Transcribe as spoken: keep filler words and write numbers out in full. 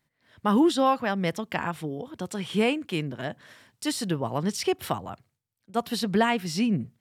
Maar hoe zorgen we er met elkaar voor dat er geen kinderen tussen de wal en het schip vallen? Dat we ze blijven zien.